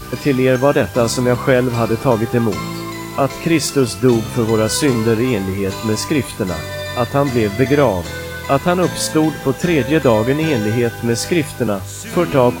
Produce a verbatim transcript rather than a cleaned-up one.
till er var detta som jag själv hade tagit emot, att Kristus dog för våra synder i enlighet med skrifterna, att han blev begravd, att han uppstod på tredje dagen i enlighet med skrifterna, förtak